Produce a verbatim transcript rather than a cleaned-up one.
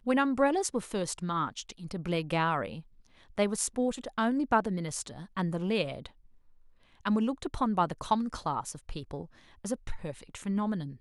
When umbrellas were first marched into Blairgowrie, they were sported only by the minister and the laird, and were looked upon by the common class of people as a perfect phenomenon.